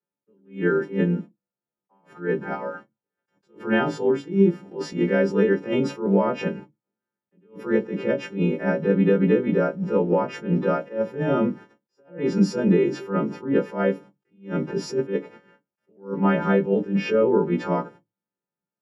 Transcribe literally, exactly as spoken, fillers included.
the leader in grid power. So for now, Solar Steve, we'll see you guys later. Thanks for watching. And don't forget to catch me at w w w dot the watchman dot f m Saturdays and Sundays from three to five p m Pacific for my high voltage show where we talk